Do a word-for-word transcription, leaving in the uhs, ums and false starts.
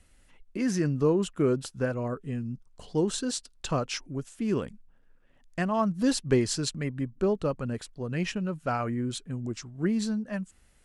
is in those goods that are in closest touch with feeling, and on this basis may be built up an explanation of values in which reason and